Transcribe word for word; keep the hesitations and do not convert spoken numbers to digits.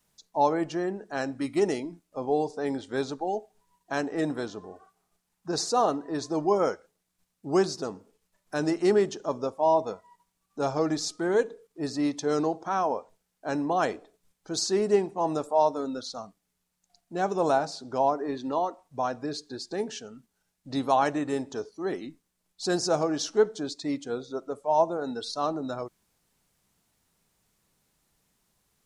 origin and beginning of all things visible and invisible. The Son is the Word, wisdom, and the image of the Father. The Holy Spirit is the eternal power and might, proceeding from the Father and the Son. Nevertheless, God is not by this distinction divided into three, since the Holy Scriptures teach us that the Father and the Son and the Holy